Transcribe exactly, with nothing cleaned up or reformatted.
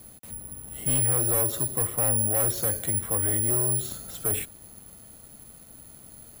He has also performed voice acting for radios, special